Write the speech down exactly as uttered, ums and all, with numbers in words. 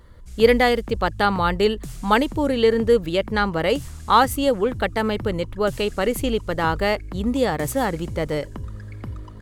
இரண்டாயிரத்து பத்தாம் ஆண்டில், மணிப்பூரிலிருந்து வியட்நாம் வரை ஆசிய உள்கட்டமைப்பு நெட்வொர்க்கை பரிசீலிப்பதாக இந்திய அரசு அறிவித்தது.